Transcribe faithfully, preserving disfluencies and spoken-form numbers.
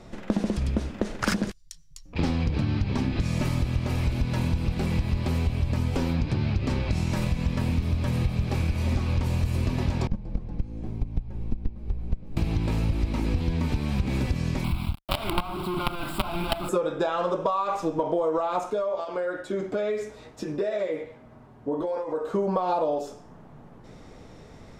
Episode of Down in the Box with my boy Roscoe. I'm Eric Toothpaste. Today we're going over cool models